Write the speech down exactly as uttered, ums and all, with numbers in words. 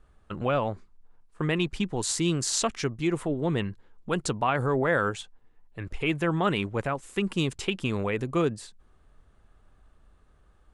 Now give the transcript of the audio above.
well, for many people seeing such a beautiful woman went to buy her wares and paid their money without thinking of taking away the goods.